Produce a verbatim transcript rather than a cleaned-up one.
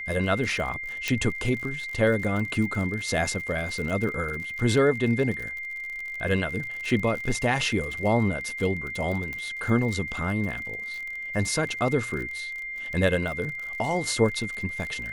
At another shop, she took capers, tarragon, cucumber, sassafras, and other herbs preserved in vinegar. At another, she bought pistachios, walnuts, filberts, almonds, kernels of pineapples, and such other fruits, and at another, all sorts of confectionery.